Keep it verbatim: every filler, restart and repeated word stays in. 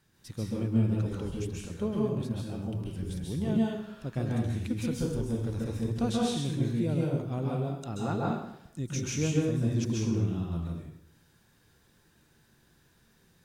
Συγχωρεμένο δεκαοκτώ είκοσι τοις εκατό, είμαι στην απόμονη που δουλεύει στην γωνιά, θα κάνει την κριτική του, θα καταθέτει προτάσεις, είναι κριτική, αλλά εξουσία θα είναι δύσκολο να αναλάβει.